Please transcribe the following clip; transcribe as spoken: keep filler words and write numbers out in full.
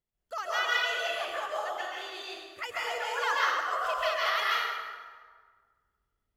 ก่อนหน้านี้ที่ทำตัวปกติดีใครจะไปรู้ล่ะคิดแบบนั้น